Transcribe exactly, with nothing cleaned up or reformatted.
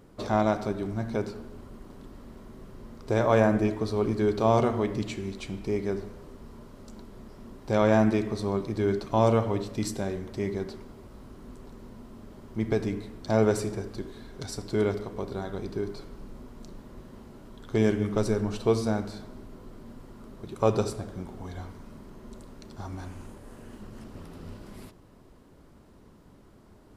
Hálát adjunk neked, Te ajándékozol időt arra, hogy dicsőítsünk Téged. Te ajándékozol időt arra, hogy tiszteljünk Téged. Mi pedig elveszítettük ezt a tőled kapott drága időt. Könyörgünk azért most hozzád, hogy add azt nekünk újra. Amen.